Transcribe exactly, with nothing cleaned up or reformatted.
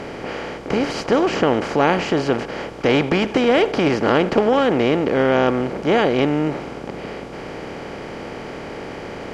they've still shown flashes of they beat the Yankees nine to one in or um yeah in